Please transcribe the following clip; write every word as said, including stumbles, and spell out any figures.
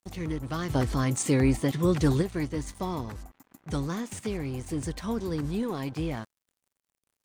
alternate Vivified series that will deliver this fall. The last series is a totally new idea.